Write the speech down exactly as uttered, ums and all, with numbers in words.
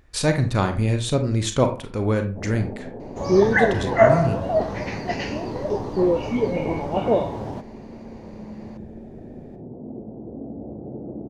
Second time he has suddenly stopped at the word drink. What does it mean?